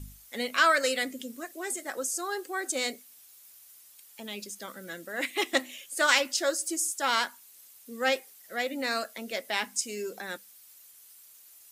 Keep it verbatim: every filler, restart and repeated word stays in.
And an hour later, I'm thinking, what was it that was so important? And I just don't remember. So I chose to stop, write, write a note, and get back to um,